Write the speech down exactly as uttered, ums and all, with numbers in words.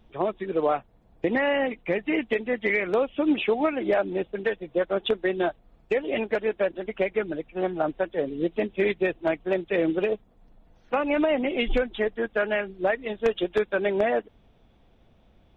정식으로 근데 그게 된데 되게 로숨 쇼를 야 메신데 대도체 베나 될 인커리 때문에 개개 메리클렘 남사테 이ten three days 나클렘 때 응그래 상에만 이션 제도 전에 라이브 인서 제도 전에